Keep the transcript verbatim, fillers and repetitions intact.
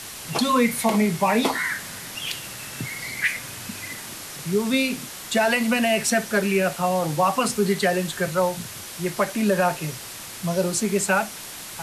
Do it for me, buddy. UV, challenge मैंने accept कर लिया था और वापस तुझे चैलेंज कर रहा हूँ ये पट्टी लगा के, मगर उसी के साथ